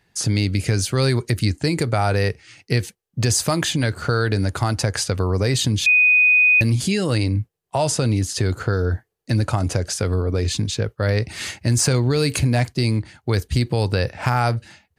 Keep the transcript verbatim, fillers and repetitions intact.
to me, because really, if you think about it, if dysfunction occurred in the context of a relationship, then healing also needs to occur in the context of a relationship, right? And so really connecting with people that have